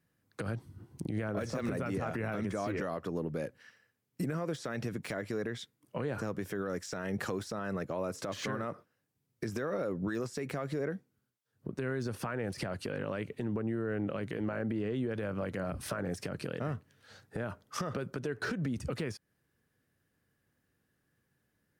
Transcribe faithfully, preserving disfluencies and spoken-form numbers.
Go ahead. You got I just have an idea. I'm jaw dropped a little bit. You know how there's scientific calculators? Oh, yeah. To help you figure out like sine, cosine, like all that stuff sure. growing up. Is there a real estate calculator? There is a finance calculator. Like, and when you were in like in my M B A, you had to have like a finance calculator. Oh. Yeah. Huh. But but there could be. Okay. So